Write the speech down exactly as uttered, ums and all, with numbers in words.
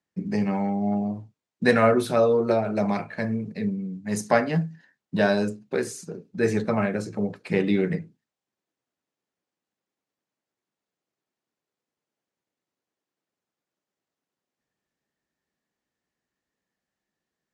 de no, de no haber usado la, la marca en, en España, ya pues de cierta manera se como que quede libre.